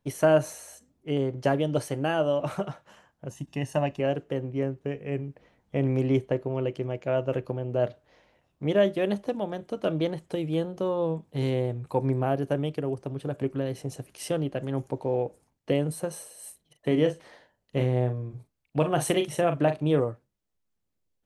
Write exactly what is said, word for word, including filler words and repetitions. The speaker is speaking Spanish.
quizás eh, ya habiendo cenado. Así que esa va a quedar pendiente en, en mi lista como la que me acabas de recomendar. Mira, yo en este momento también estoy viendo eh, con mi madre también, que nos gustan mucho las películas de ciencia ficción y también un poco tensas series. em, bueno, una serie que se llama Black Mirror.